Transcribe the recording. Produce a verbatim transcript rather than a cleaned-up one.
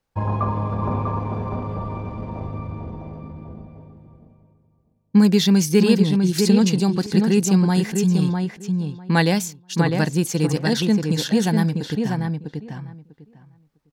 Мы бежим из деревни бежим и всю ночь идем под прикрытием моих теней, моих теней, молясь, чтобы гвардейцы леди Эшлинг не шли за нами по пятам.